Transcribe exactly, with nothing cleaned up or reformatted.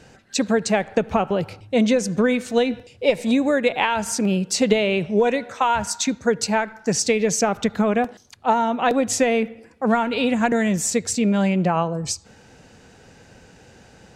to protect the public. And just briefly, if you were to ask me today what it costs to protect the state of South Dakota, um, I would say around eight hundred sixty million dollars.